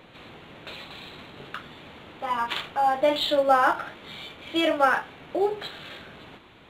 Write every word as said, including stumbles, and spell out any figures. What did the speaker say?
Так, дальше лак. Фирма Упс.